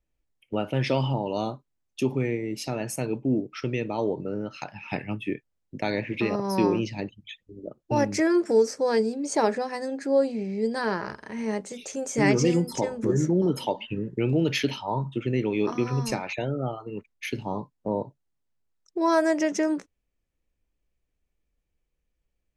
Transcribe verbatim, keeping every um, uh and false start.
晚饭烧好了，就会下来散个步，顺便把我们喊喊上去，大概是这样，所以我印哦，象还挺深的。哇，嗯，真不错！你们小时候还能捉鱼呢，哎呀，这听起来就有那种草真真不人工的错。草坪，人工的池塘，就是那种有有什么哦，假山啊那种池塘。哦，哇，那这真